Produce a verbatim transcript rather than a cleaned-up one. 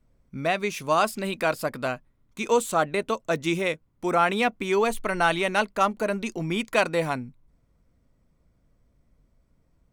ਮੈਂ ਵਿਸ਼ਵਾਸ ਨਹੀਂ ਕਰ ਸਕਦਾ ਕਿ ਉਹ ਸਾਡੇ ਤੋਂ ਅਜਿਹੇ ਪੁਰਾਣੀਆਂ ਪੀ ਓ ਐੱਸ ਪ੍ਰਣਾਲੀਆਂ ਨਾਲ ਕੰਮ ਕਰਨ ਦੀ ਉਮੀਦ ਕਰਦੇ ਹਨ।